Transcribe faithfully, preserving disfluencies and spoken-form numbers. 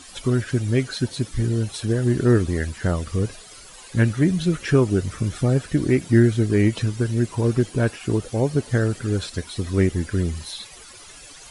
Distortion makes its appearance very early in childhood, and dreams of children from five to eight years of age have been recorded that showed all the characteristics of later dreams.